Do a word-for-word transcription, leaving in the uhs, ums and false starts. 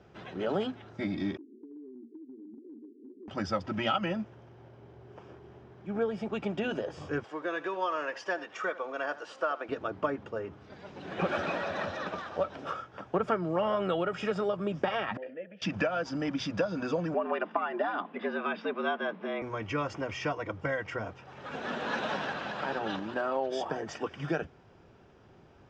Really? Hey, place else to be, I'm in. You really think we can do this? If we're gonna go on an extended trip, I'm gonna have to stop and get my bite played. What, what if I'm wrong, though? What if she doesn't love me back? Well, maybe she does, and maybe she doesn't. There's only one way to find out. Because if I sleep without that thing, my jaw snaps shut like a bear trap. I don't know. Spence, look, you gotta...